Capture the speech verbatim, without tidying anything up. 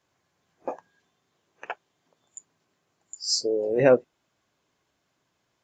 So we have